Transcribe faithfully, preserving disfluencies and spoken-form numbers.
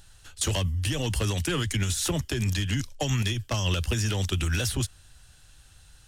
sera bien représenté avec une centaine d'élus emmenés par la présidente de l'association.